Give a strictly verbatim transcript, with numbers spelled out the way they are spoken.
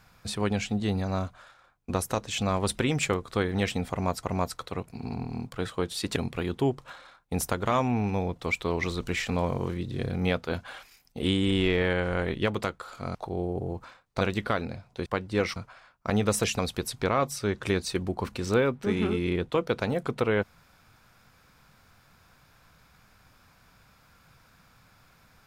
На сегодняшний день она достаточно восприимчива к той внешней информации, информации, которая происходит в сети, про YouTube, Instagram, ну, то, что уже запрещено в виде меты. И я бы так радикальные, то есть поддержка. Они достаточно там спецоперации, клеят все буковки Z угу. и топят, а некоторые